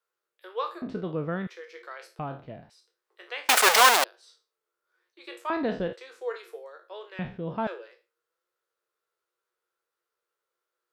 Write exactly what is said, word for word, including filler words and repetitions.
and welcome to the Laverne Church of Christ podcast, and thank you for joining us. You can find us at two forty-four Old Nashville Highway.